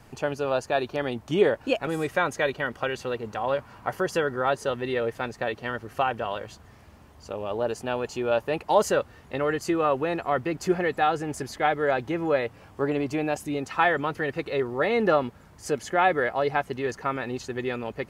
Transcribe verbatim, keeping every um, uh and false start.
in terms of uh, Scotty Cameron gear. Yes. I mean, we found Scotty Cameron putters for like a dollar. Our first ever garage sale video, we found a Scotty Cameron for five dollars. So uh, let us know what you uh, think. Also, in order to uh, win our big two hundred thousand subscriber uh, giveaway, we're going to be doing this the entire month. We're going to pick a random subscriber. All you have to do is comment on each of the video and they'll pick